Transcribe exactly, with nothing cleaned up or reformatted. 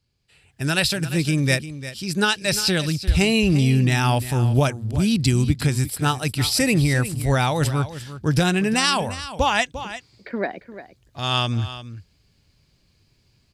And then I started then thinking I started that, thinking that he's not he's necessarily, not necessarily paying you now for now what, what we do, because do, it's because not like you're sitting like here for four hours. Four we're, hours. We're, we're done in an hour. An hour. But, but correct, correct. Um, um